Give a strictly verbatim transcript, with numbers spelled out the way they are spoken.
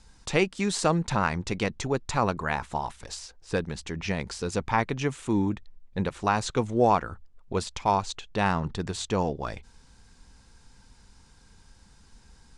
"Take you some time to get to a telegraph office," said Mister Jenks as a package of food and a flask of water was tossed down to the stowaway.